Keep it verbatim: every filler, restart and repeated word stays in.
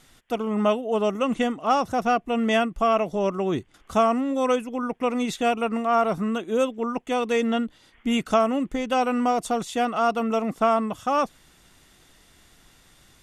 Odarlan hem az hasaplanmayan paraxorluğu, kanun goraýjy gullukların işgärlerinin arasında öz gulluk ýagdaýyndan bir kanun peýdalanmaga çalışan adamlaryň sanyny has